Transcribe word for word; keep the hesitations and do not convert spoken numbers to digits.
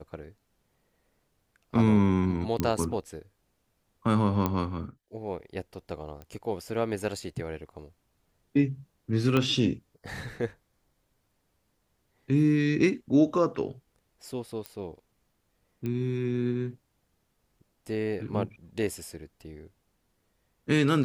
わかる？うーあの、ん、わかモーターるわかる。スポーツはいはいはいはいはをやっとったかな。結構それは珍しいって言われるかも。い。え、珍しい。えー、え、ゴーカート？そうそうそう。えー、で、え、まあ、おレースするっていう。えーなん